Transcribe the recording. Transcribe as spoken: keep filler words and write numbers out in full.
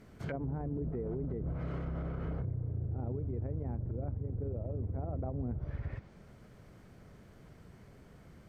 một trăm hai mươi triệu quý anh chị. À, quý anh chị thấy nhà cửa dân cư ở khá là đông nè.